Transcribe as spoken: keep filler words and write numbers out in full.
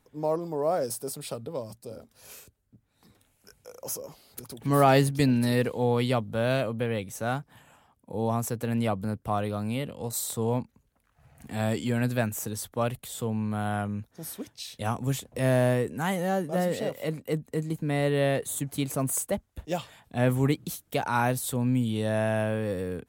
Marlon Moraes, det som skjedde var at uh, altså, det tok Moraes begynner å jabbe og bevege seg, og han setter den jabben et par ganger, og så uh, gjør han et venstrespark som uh, Sånn switch? Ja, hvor, uh, nei, det er, det er et, et, et litt mer uh, subtil sånn step, ja. uh, hvor det ikke er så mye uh,